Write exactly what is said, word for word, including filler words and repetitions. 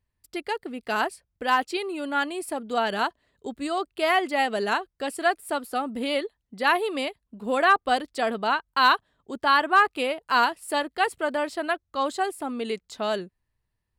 जिमनास्टिकक विकास प्राचीन यूनानीसब द्वारा उपयोग कयल जाय वला कसरतसबसँ भेल जाहिमे घोड़ा पर चढ़बा आ उतारबा के आ सर्कस प्रदर्शनक कौशल सम्मिलित छल।